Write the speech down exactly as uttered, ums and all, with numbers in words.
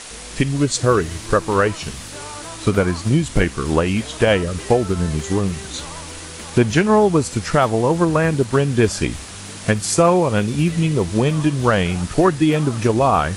Tenuous hurried preparation, so that his newspaper lay each day unfolded in his rooms. The general was to travel overland to Brindisi, and so on an evening of wind and rain toward the end of July,